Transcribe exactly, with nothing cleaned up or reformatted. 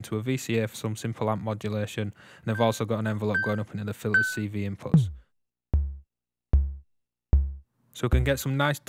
to a V C A for some simple amp modulation, and I've also got an envelope going up into the filter's C V inputs. So we can get some nice